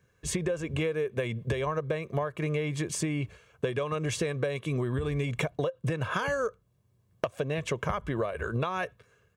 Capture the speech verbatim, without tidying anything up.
He doesn't get it. They they aren't a bank marketing agency. They don't understand banking. We really need co- – then hire a financial copywriter, not